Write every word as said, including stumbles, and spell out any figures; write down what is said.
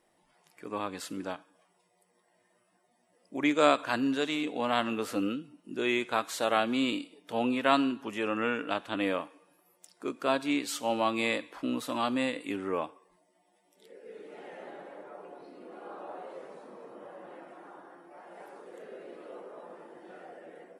교도하겠습니다. 우리가 간절히 원하는 것은 너희 각 사람이 동일한 부지런을 나타내어 끝까지 소망의 풍성함에 이르러